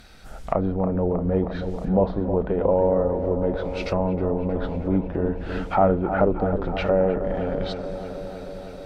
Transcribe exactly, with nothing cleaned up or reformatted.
I just want to know what makes muscles what they are, what makes them stronger, what makes them weaker, how does it, how do things contract, and